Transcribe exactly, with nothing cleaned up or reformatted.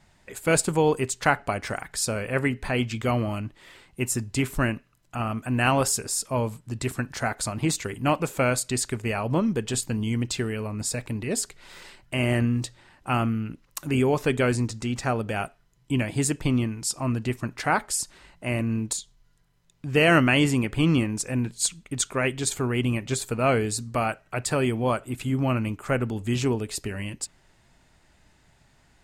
First of all, it's track by track. So every page you go on, it's a different um, analysis of the different tracks on History. Not the first disc of the album, but just the new material on the second disc. And um, the author goes into detail about, you know, his opinions on the different tracks, and they're amazing opinions, and it's it's great just for reading it just for those. But I tell you what, if you want an incredible visual experience,